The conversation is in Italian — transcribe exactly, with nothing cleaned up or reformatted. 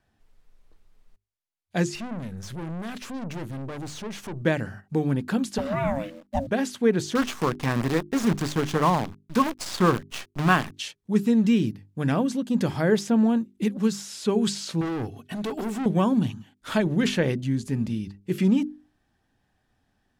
As humans, we're naturally driven by the search for better. But when it comes to hiring, the best way to search for a candidate isn't to search at all. Don't search. Match. With Indeed. When I was looking to hire someone, it was so slow and overwhelming. I wish I had used Indeed. If you need...